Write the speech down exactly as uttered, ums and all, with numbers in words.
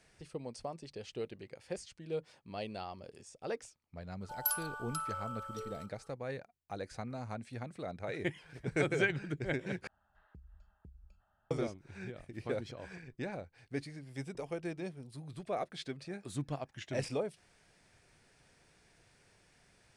fünfundzwanzig der Störtebeker Festspiele. Mein Name ist Alex. Mein Name ist Axel und wir haben natürlich wieder einen Gast dabei, Alexander Hanfi Hanfland. Hi. Sehr gut. Ja, freut ja. mich auch. Ja, wir sind auch heute ne, super abgestimmt hier. Super abgestimmt. Es läuft.